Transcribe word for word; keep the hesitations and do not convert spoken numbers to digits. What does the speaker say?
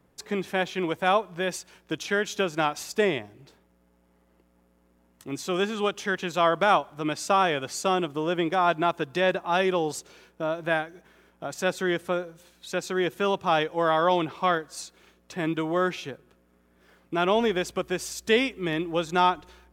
confession. Without this, the church does not stand. And so this is what churches are about: the Messiah, the Son of the living God, not the dead idols uh, that uh, Caesarea, Caesarea Philippi or our own hearts tend to worship. Not only this, but this statement was not